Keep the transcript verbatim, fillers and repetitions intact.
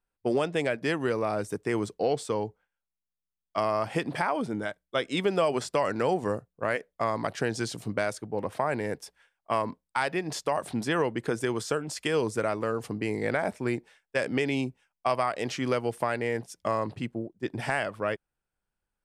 But one thing I did realize that there was also uh, hidden powers in that. Like, even though I was starting over, right, um, I transitioned from basketball to finance, um, I didn't start from zero because there were certain skills that I learned from being an athlete that many of our entry-level finance um, people didn't have, right?